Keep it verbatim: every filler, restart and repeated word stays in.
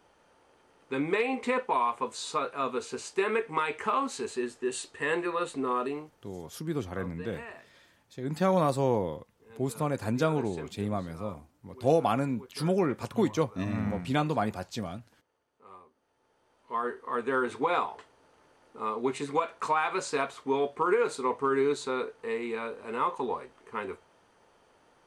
The main tip-off of, of a systemic mycosis is this pendulous nodding. 또 수비도 잘했는데 제가 은퇴하고 나서 보스턴의 단장으로 재임하면서 뭐 더 많은 주목을 받고 있죠. 음. 뭐 비난도 많이 받지만. Are are there as well, uh, which is what claviceps will produce. It'll produce a, a uh, an alkaloid kind of